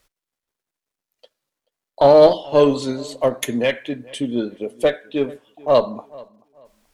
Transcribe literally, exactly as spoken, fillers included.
All hoses are connected to the defective hub.